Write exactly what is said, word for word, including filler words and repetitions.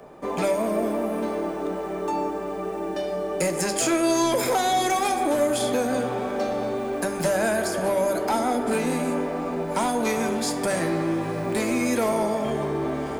It's a true heart of worship, and that's what I bring. I will spend it all